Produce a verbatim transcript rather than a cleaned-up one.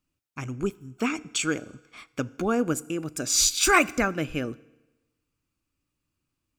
And with that drill, the boy was able to strike down the hill.